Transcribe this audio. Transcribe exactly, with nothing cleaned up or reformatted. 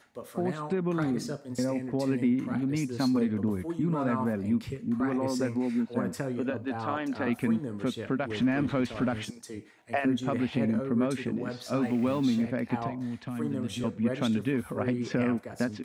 But for postable, now, practice up in you know, quality, you need somebody to do it. You know that well. You, you do a lot of that work yourself. But at the time taken for production and post-production and publishing and promotion is overwhelming. In fact, it could take more time than the job you're trying to do, right? So that's